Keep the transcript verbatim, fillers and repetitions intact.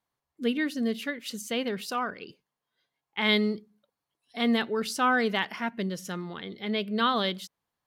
leaders in the church to say they're sorry and and that we're sorry that happened to someone and acknowledge